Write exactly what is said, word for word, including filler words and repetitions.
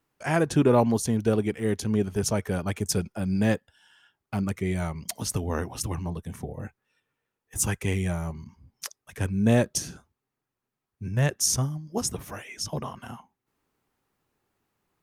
attitude that almost seems Delegate Air to me, that there's like a like it's a, a net and like a um what's the word what's the word I'm looking for? It's like a um like a net net sum. What's the phrase? Hold on now.